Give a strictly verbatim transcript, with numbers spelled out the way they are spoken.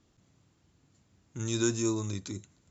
недоделанный ты